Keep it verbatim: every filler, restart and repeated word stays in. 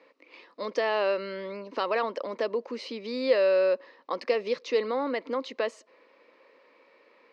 On t'a, hem, enfin voilà, on t on t'a beaucoup suivi, heu, en tout cas virtuellement. Maintenant tu passes